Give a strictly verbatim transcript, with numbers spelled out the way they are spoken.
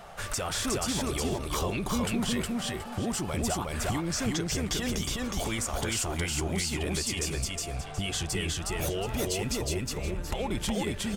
假设计网游横空出世，无数玩家涌向这片天地，挥洒着属于游戏人的激情，一时间火遍全球，堡垒之夜